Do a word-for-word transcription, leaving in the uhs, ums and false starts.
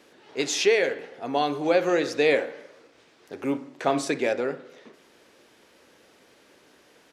It's shared among whoever is there. The group comes together.